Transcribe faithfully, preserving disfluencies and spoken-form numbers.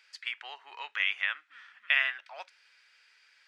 people who obey him, and all